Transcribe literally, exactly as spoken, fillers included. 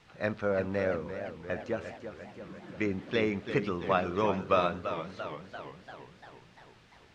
Emperor Nero had just been playing fiddle while Rome burned.